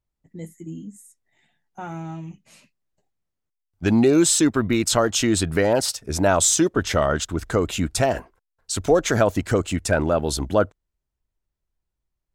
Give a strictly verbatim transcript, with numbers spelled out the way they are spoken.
ethnicities. Um, the new SuperBeets Heart Chews Advanced is now supercharged with Co Q ten. Support your healthy Co Q ten levels and blood